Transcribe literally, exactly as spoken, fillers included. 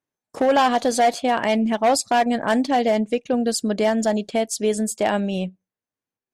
Kohler hatte seither einen herausragenden Anteil der Entwicklung des modernen Sanitätswesens der Armee.